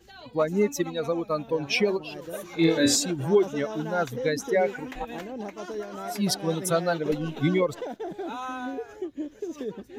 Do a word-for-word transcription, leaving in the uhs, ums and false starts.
планете. Меня зовут Антон Челыш. И сегодня у нас в гостях Российского национального юниорского